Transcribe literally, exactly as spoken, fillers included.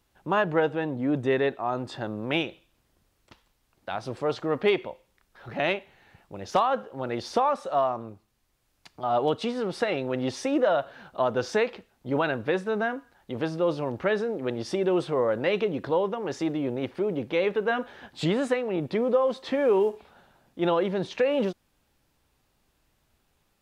My brethren, you did it unto me. That's the first group of people. Okay? When they saw, when they saw, um, uh, well, Jesus was saying, when you see the, uh, the sick, you went and visited them. You visit those who are in prison. When you see those who are naked, you clothe them. When you see that you need food, you gave to them. Jesus is saying, when you do those two, you know, even strangers,